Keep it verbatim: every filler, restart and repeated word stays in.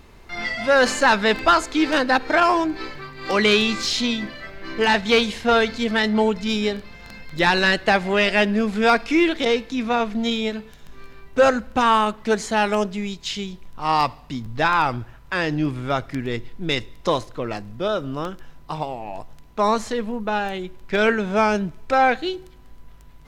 Vous savez pas ce qu'il vient d'apprendre? Oleichi, la vieille feuille qui vient de maudire. Y'allait avoir un nouveau curé qui va venir. Pour le Pâques que le salon du Ichi. Ah, pis dame, un nouveau curé. Mais toscola de bonne, hein? Oh, pensez-vous, bye, que le vin de Paris